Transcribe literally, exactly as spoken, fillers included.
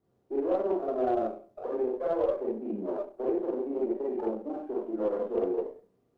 y lo hago con el Estado argentino. Por eso que tiene que ser el concurso y lo resuelve.